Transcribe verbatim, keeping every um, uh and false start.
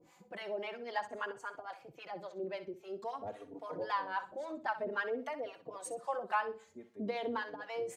pregonero de la Semana Santa de Algeciras dos mil veinticinco por la Junta Permanente del Consejo Local de Hermandades